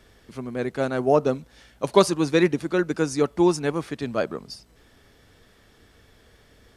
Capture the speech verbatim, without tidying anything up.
from America, and I wore them. Of course, it was very difficult because your toes never fit in Vibrams.